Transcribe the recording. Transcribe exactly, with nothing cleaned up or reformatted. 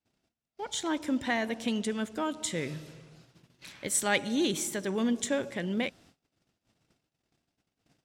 What shall I compare the kingdom of God to? It's like yeast that a woman took and mixed